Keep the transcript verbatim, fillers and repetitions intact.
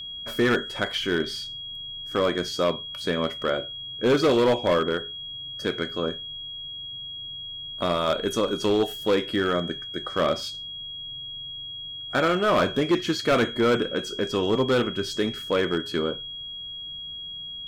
Favorite textures for like a sub sandwich bread. It is a little harder, typically. Uh, it's a it's a little flakier on the the crust. I don't know. I think it's just got a good. It's it's a little bit of a distinct flavor to it.